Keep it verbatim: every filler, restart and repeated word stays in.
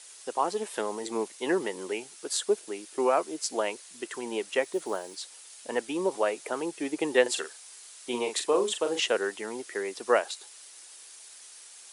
The positive film is moved intermittently but swiftly throughout its length between the objective lens and a beam of light coming through the condenser, being exposed by the shutter during the periods of rest.